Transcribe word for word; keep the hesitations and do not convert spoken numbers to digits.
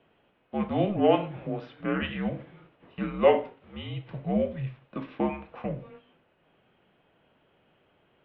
Although Ron was very ill, he allowed me to go with the film crew.